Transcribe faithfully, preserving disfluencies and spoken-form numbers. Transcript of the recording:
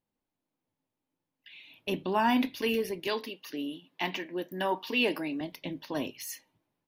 A blind plea is a guilty plea entered with no plea agreement in place.